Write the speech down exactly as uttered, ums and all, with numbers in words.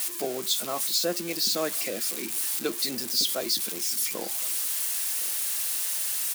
boards, and after setting it aside carefully, looked into the space beneath the floor.